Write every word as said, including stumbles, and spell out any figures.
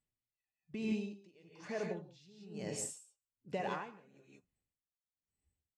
be the incredible genius that I know you